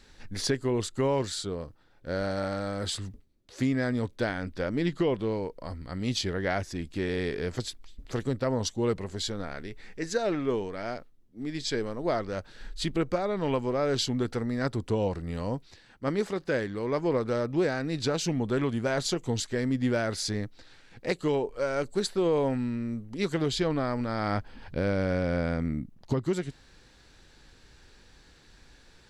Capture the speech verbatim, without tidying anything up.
il secolo scorso, eh, sul fine anni ottanta. Mi ricordo amici, ragazzi che eh, fac- frequentavano scuole professionali e già allora mi dicevano: guarda, ci preparano a lavorare su un determinato tornio, ma mio fratello lavora da due anni già su un modello diverso con schemi diversi. Ecco, eh, questo io credo sia una, una eh, qualcosa che